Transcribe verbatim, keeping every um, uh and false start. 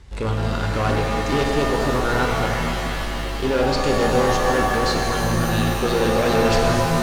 que van a, a caballo. Y decía coger una lanza, y la verdad es que de dos golpes, cuando el cuello del caballo está